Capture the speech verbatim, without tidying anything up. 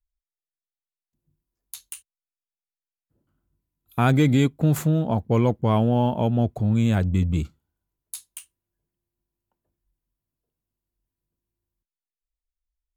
Agége kún fún ọ̀pọ̀lọpọ̀ àwọn ọmọkùnrin agbègbè.